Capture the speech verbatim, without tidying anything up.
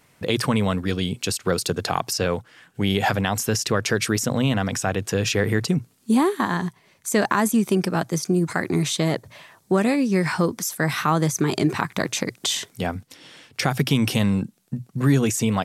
the A twenty-one really just rose to the top. So we have announced this to our church recently, and I'm excited to share it here too. Yeah. So as you think about this new partnership, what are your hopes for how this might impact our church? Yeah. Trafficking can really seem like